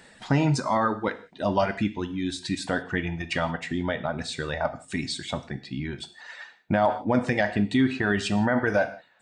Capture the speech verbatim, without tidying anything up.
Planes are what a lot of people use to start creating the geometry. You might not necessarily have a face or something to use. Now, one thing I can do here is you remember that